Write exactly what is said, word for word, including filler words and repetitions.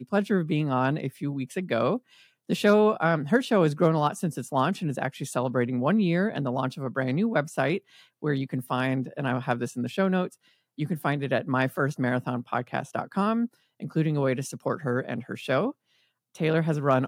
pleasure of being on a few weeks ago. The show, um, her show has grown a lot since its launch and is actually celebrating one year and the launch of a brand new website where you can find, and I will have this in the show notes, you can find it at my first marathon podcast dot com, including a way to support her and her show. Taylor has run